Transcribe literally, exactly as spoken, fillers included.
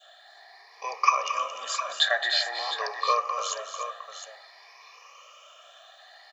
traditional local